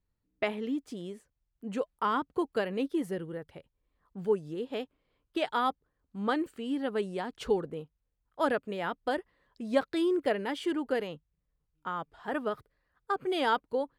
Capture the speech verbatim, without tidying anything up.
پہلی چیز جو آپ کو کرنے کی ضرورت ہے وہ یہ ہے کہ آپ منفی رویہ چھوڑ دیں اور اپنے آپ پر یقین کرنا شروع کریں۔ آپ ہر وقت اپنے آپ کو